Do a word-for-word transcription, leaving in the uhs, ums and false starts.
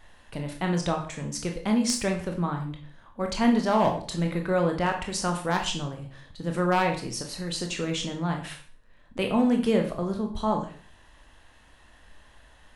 And if Emma's doctrines give any strength of mind, or tend at all to make a girl adapt herself rationally to the varieties of her situation in life, they only give a little polish.